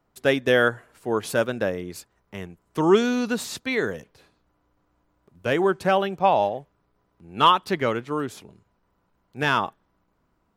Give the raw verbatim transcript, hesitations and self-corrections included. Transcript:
stayed there for seven days, and through the Spirit, they were telling Paul not to go to Jerusalem. Now,